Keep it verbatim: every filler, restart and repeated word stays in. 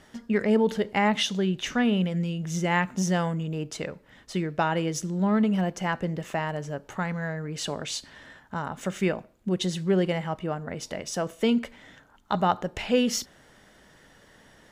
you're able to actually train in the exact zone you need to. So your body is learning how to tap into fat as a primary resource uh, for fuel, which is really going to help you on race day. So think about the pace.